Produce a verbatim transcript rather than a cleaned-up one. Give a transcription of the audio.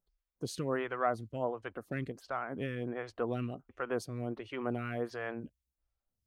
the story, the rise and fall of Victor Frankenstein and his dilemma for this one to humanize and